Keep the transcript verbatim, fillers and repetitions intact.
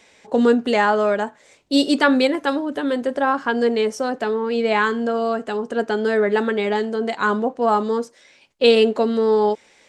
como empleado, ¿verdad? Y, y también estamos justamente trabajando en eso, estamos ideando, estamos tratando de ver la manera en donde ambos podamos en como